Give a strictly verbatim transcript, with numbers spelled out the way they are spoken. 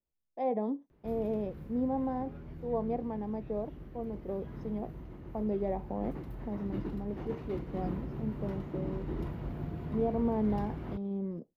Pero eh, mi mamá tuvo a mi hermana mayor con otro señor cuando ella era joven, más o menos como a los dieciocho años. Entonces, mi hermana, em,